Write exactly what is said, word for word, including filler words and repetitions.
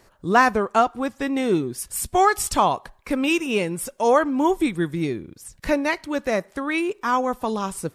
Lather up with the news, sports talk, comedians, or movie reviews. Connect with that three-hour philosophy